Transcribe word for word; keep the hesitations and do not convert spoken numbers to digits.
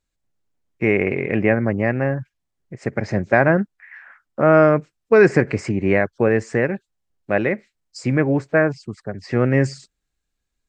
que el día de mañana se presentaran. Ah, puede ser que sí iría, puede ser, ¿vale? Sí me gustan sus canciones,